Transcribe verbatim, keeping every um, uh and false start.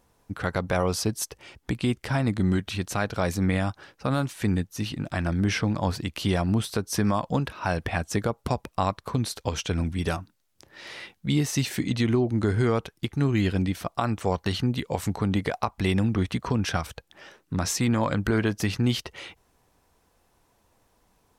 Cracker Barrel sitzt, begeht keine gemütliche Zeitreise mehr, sondern findet sich in einer Mischung aus Ikea-Musterzimmer und halbherziger Pop-Art-Kunstausstellung wieder. Wie es sich für Ideologen gehört, ignorieren die Verantwortlichen die offenkundige Ablehnung durch die Kundschaft. Massino entblödet sich nicht,